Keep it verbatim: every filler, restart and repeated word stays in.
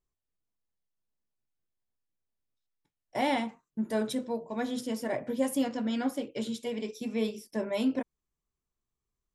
É, então, tipo, como a gente tem esse horário. Porque assim, eu também não sei, a gente deveria que ver isso também